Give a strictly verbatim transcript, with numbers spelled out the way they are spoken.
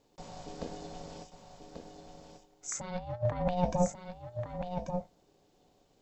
Сайт Победы.